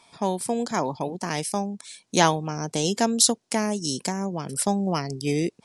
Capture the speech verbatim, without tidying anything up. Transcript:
號風球好大風，油麻地甘肅街依家橫風橫雨